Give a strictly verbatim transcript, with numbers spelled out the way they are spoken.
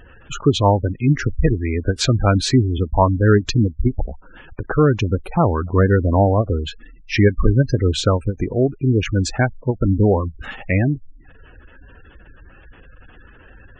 This resolve and intrepidity that sometimes seizes upon very timid people, the courage of the coward greater than all others, she had presented herself at the old Englishman's half-open door, and,